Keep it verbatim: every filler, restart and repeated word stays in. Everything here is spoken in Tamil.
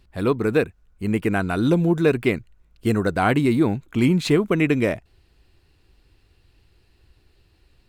ஹலோ பிரதர், இன்னிக்கு நான் நல்ல மூட்ல இருக்கேன். என்னோட தாடியையும் கிளீன் ஷேவ் பண்ணிடுங்க.